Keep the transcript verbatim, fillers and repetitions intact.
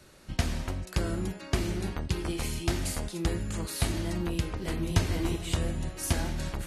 Comme une idée fixe qui me poursuit la nuit, la nuit, la nuit, je, ça.